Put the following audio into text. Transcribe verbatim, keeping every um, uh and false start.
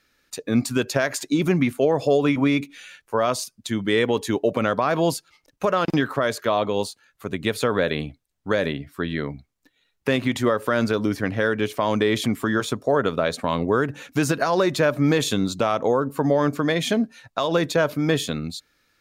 t- into the text, even before Holy Week, for us to be able to open our Bibles, put on your Christ goggles, for the gifts are ready, ready for you. Thank you to our friends at Lutheran Heritage Foundation for your support of Thy Strong Word. Visit L H F missions dot org for more information, L H F missions